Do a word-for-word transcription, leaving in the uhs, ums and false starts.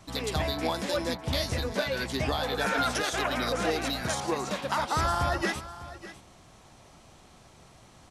You can tell me one thing that isn't better if you grind it up and inject it into the full meat scrotum.